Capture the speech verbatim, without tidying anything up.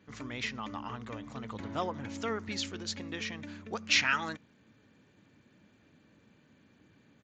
information on the ongoing clinical development of therapies for this condition, what challenge